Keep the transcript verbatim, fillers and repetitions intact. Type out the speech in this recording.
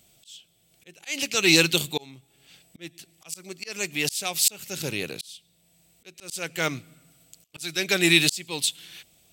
Het eintlik na die Here toe gekom met, as ek moet eerlik wees, selfsugtige redes. Dit as ek, um, as ek dink aan hierdie disciples,